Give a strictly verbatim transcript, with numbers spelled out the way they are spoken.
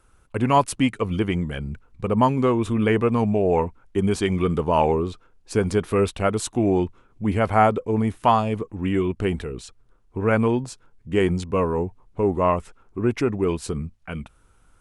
I do not speak of living men, but among those who labor no more in this England of ours, since it first had a school, we have had only five real painters: Reynolds, Gainsborough, Hogarth, Richard Wilson, and